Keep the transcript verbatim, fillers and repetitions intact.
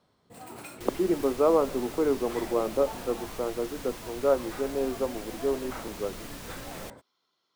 Indirimbo zabanje gukorerwa mu Rwanda nza gusanga zidatunganyije neza mu buryo nifuzaga.